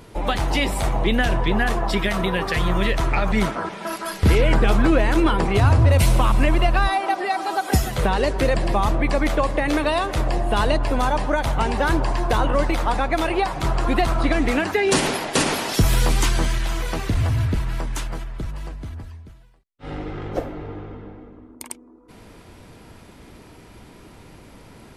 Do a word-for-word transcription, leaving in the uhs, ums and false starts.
पच्चीस winner winner chicken dinner चाहिए मुझे अभी। ए डब्ल्यू एम मांग रही है, तेरे बाप ने भी देखा है डब्ल्यू एम का सपना? साले तेरे बाप भी कभी टॉप टेन में गया? साले तुम्हारा पूरा खानदान दाल रोटी खा खा के मर गया, तुझे चिकन डिनर चाहिए?